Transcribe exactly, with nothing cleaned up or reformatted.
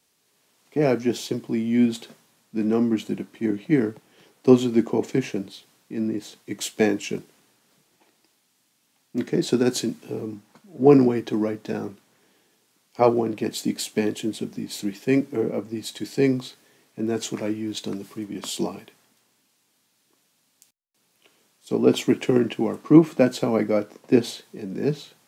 Okay, I've just simply used the numbers that appear here. Those are the coefficients in this expansion. Okay, so that's an, um, one way to write down how one gets the expansions of these three thing, or of these two things, and that's what I used on the previous slide. So let's return to our proof. That's how I got this and this.